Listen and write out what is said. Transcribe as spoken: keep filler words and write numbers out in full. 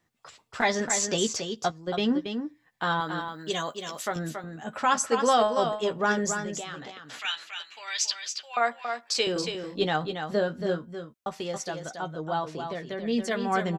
present, present state, state of living. Of living. Um, um, you know, you know, from from across, across the, globe, the globe, it runs, it runs the gamut, the gamut. From, from the poorest of the poor to, to you know, you know, the the, the wealthiest of the of the wealthy. Their their needs are more than